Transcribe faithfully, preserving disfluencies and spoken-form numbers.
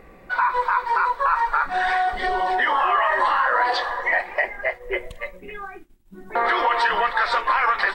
you, you are a pirate. Do what you want, because a pirate is